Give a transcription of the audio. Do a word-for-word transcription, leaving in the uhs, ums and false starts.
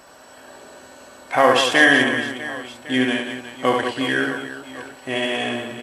power steering unit over here, and